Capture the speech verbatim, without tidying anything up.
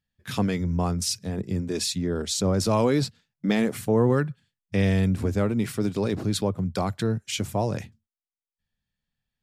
coming months and in this year. So as always, man it forward. And without any further delay, please welcome Doctor Shefali.